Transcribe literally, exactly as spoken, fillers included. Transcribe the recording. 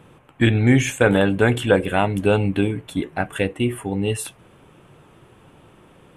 Une muge femelle d'un kilogramme donne d'œufs qui apprêtés fournissent